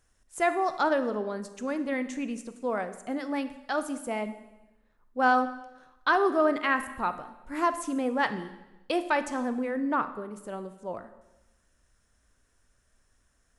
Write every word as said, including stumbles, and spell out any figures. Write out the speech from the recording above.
Several other little ones joined their entreaties to Flora's, and at length Elsie said, "Well, I will go and ask Papa. Perhaps he may let me, if I tell him we are not going to sit on the floor."